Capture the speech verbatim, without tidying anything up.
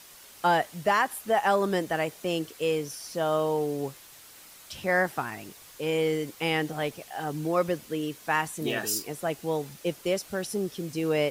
Uh, that's the element that I think is so terrifying is, and like uh, morbidly fascinating. Yes. It's like, well, if this person can do it,